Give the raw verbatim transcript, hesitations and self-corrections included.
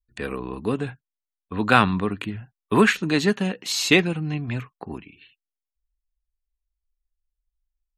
первого года в Гамбурге вышла газета «Северный Меркурий».